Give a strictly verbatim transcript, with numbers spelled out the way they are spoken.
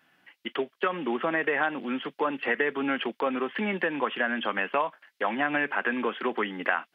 이 독점 노선에 대한 운수권 재배분을 조건으로 승인된 것이라는 점에서 영향을 받은 것으로 보입니다.